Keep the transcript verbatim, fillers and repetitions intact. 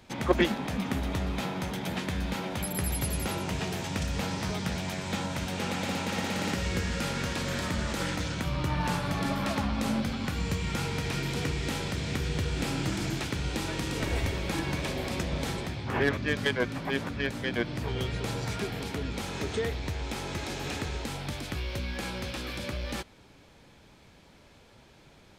Copy. Fifteen minutes, fifteen minutes. Okay.